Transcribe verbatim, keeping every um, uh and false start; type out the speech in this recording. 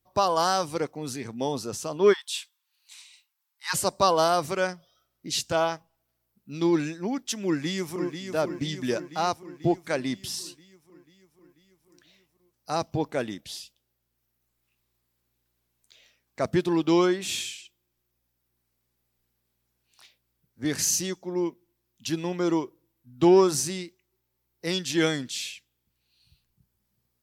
palavra com os irmãos essa noite. Essa palavra está no último livro da Bíblia, Apocalipse. Apocalipse. Capítulo dois, versículo de número doze em diante.